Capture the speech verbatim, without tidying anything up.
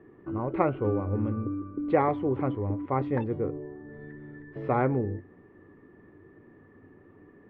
然后探索完，我们加速探索完，发现这个史莱姆